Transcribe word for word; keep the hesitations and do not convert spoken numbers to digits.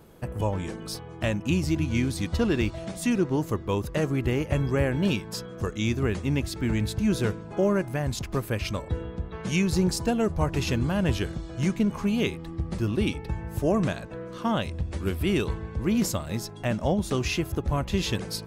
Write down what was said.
volumes, an easy-to-use utility suitable for both everyday and rare needs for either an inexperienced user or advanced professional. Using Stellar Partition Manager, you can create, delete, format, hide, reveal, resize, and also shift the partitions